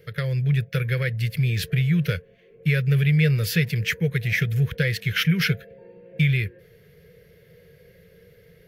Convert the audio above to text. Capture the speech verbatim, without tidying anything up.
пока он будет торговать детьми из приюта и одновременно с этим чпокать еще двух тайских шлюшек, или...